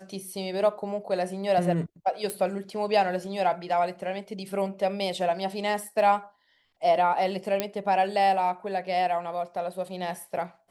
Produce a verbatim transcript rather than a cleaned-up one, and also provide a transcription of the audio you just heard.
altissimi, però comunque la signora, si Mm. era- io sto all'ultimo piano, la signora abitava letteralmente di fronte a me, cioè la mia finestra era, è letteralmente parallela a quella che era una volta la sua finestra.